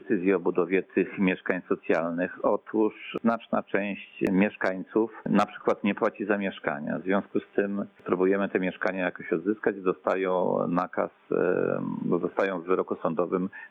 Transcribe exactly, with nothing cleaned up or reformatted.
decyzji o budowie tych mieszkań socjalnych. Otóż znaczna część mieszkańców na przykład nie płaci za mieszkania. W związku z tym próbujemy te mieszkania jakoś odzyskać, dostają nakaz, dostają w wyroku sądowym